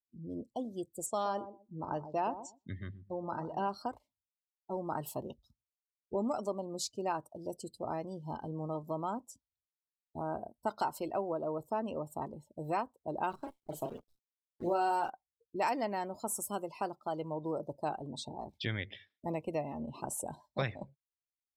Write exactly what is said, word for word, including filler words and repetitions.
من أي اتصال مع الذات أو مع الآخر أو مع الفريق. ومعظم المشكلات التي تعانيها المنظمات تقع في الأول أو الثاني أو الثالث: الذات، الآخر، الفريق. ولعلنا نخصص هذه الحلقة لموضوع ذكاء المشاعر. جميل. أنا كده يعني حاسة. طيب